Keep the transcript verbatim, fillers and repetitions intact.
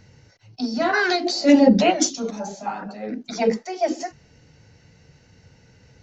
Я чи не дим, щоб гасати, як ти єси